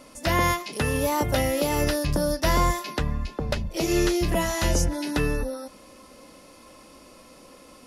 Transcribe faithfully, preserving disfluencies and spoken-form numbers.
И я поеду туда и проснусь.